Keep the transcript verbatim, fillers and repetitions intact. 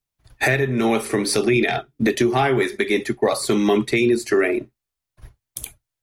Headed north from Salina, the two highways begin to cross some mountainous terrain.